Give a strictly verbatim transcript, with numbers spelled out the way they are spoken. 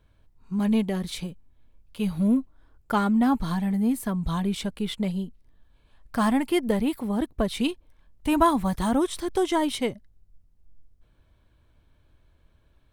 મને ડર છે કે હું કામના ભારણને સંભાળી શકીશ નહીં કારણ કે દરેક વર્ગ પછી તેમાં વધારો જ થતો જાય છે.